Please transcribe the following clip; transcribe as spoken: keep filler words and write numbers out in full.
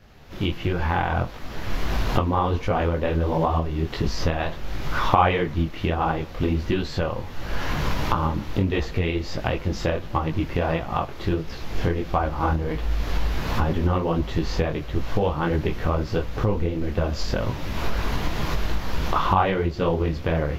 if you have a mouse driver that will allow you to set higher D P I, please do so. Um, in this case, I can set my D P I up to thirty-five hundred. I do not want to set it to four hundred because a pro gamer does so. Higher is always better.